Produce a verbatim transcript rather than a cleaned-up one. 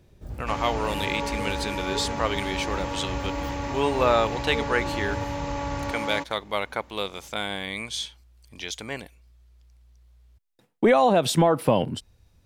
I don't know how we're only eighteen minutes into this. Probably going to be a short episode, but we'll uh, we'll take a break here. Come back, talk about a couple other things in just a minute. We all have smartphones.